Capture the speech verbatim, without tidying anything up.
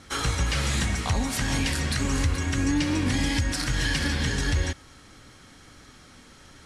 Envahir tout mon être.